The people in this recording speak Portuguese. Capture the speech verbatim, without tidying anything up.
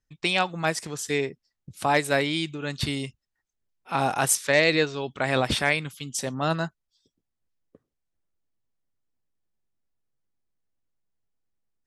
Tem algo mais que você faz aí durante a- as férias ou para relaxar aí no fim de semana?